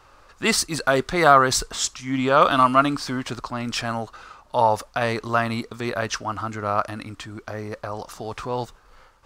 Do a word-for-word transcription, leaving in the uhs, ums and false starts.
This is a P R S Studio, and I'm running through to the clean channel of a Laney V H one hundred R and into a L four twelve.